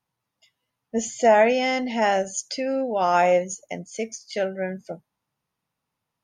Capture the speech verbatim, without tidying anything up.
Vissarion has two wives and six children from